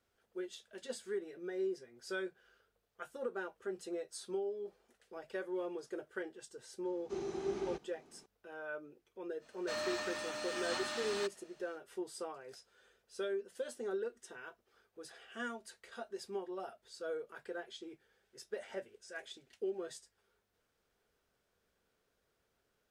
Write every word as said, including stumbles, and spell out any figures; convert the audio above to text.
which are just really amazing. So I thought about printing it small, like everyone was going to print just a small object um, on their on their three D printer. I thought, no, this really needs to be done at full size. So the first thing I looked at was how to cut this model up so I could actually, it's a bit heavy, it's actually almost